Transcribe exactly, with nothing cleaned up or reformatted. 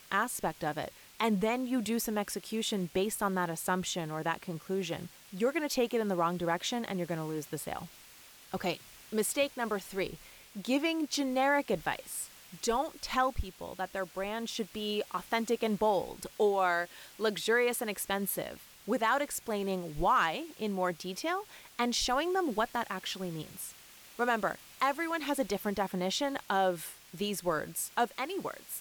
aspect of it, and then you do some execution based on that assumption or that conclusion, you're going to take it in the wrong direction and you're going to lose the sale. Okay, mistake number three, giving generic advice. Don't tell people that their brand should be authentic and bold or luxurious and expensive without explaining why in more detail and showing them what that actually means. Remember, everyone has a different definition of these words, of any words.